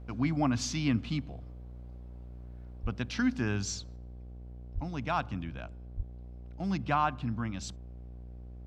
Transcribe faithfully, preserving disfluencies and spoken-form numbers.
that we want to see in people. But the truth is, only God can do that. Only God can bring us